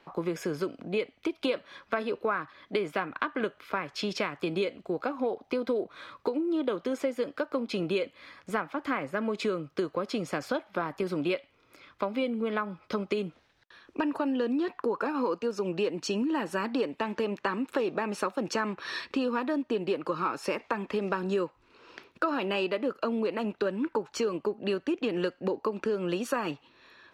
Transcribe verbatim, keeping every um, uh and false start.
của việc sử dụng điện tiết kiệm và hiệu quả để giảm áp lực phải chi trả tiền điện của các hộ tiêu thụ, cũng như đầu tư xây dựng các công trình điện, giảm phát thải ra môi trường từ quá trình sản xuất và tiêu dùng điện. Phóng viên Nguyên Long thông tin. Băn khoăn lớn nhất của các hộ tiêu dùng điện chính là giá điện tăng thêm tám phẩy ba mươi sáu phần trăm, thì hóa đơn tiền điện của họ sẽ tăng thêm bao nhiêu? Câu hỏi này đã được ông Nguyễn Anh Tuấn, Cục trưởng Cục Điều tiết Điện lực Bộ Công Thương lý giải.